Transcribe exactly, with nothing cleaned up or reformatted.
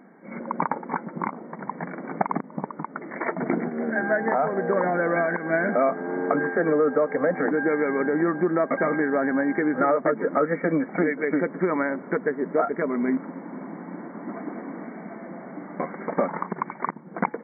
Man, huh? What we doing all that around here, man? Uh, I'm just shooting a little documentary. You're doing a documentary around here, man. You can't be... No, I was, I was just shooting the street. Hey, hey, cut the film, man. Cut that shit. Drop the camera, man.